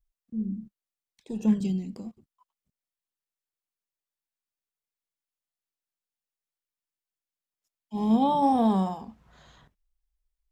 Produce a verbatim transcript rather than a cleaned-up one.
嗯，就中间那个。哦，